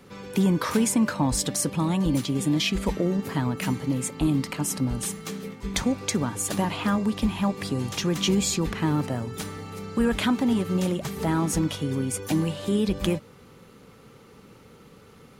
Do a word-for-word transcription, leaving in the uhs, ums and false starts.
The increasing cost of supplying energy is an issue for all power companies and customers. Talk to us about how we can help you to reduce your power bill. We're a company of nearly a thousand Kiwis and we're here to give